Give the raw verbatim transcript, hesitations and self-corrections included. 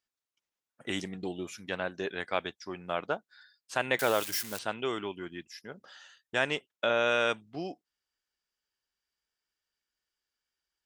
eğiliminde oluyorsun genelde rekabetçi oyunlarda. Sen ne kadar düşünmesen de öyle oluyor diye düşünüyorum. Yani eee, bu